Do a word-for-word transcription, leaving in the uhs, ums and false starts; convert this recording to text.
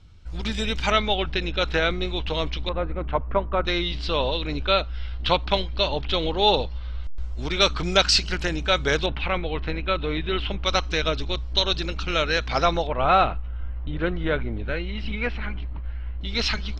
우리들이 팔아먹을 때니까 대한민국 종합주가가 지금 저평가되어 있어. 그러니까 저평가 업종으로 우리가 급락시킬 테니까 매도 팔아먹을 테니까 너희들 손바닥 대가지고 떨어지는 칼날에 받아먹어라, 이런 이야기입니다. 이게 사기, 이게 사기